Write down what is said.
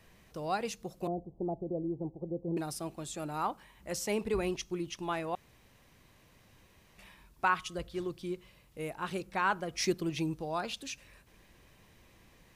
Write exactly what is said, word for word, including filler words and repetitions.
por quanto se materializam por determinação constitucional, é sempre o ente político maior, parte daquilo que é, arrecada a título de impostos,